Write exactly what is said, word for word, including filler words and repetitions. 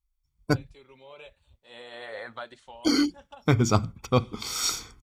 Senti un rumore e va di fuori. Esatto.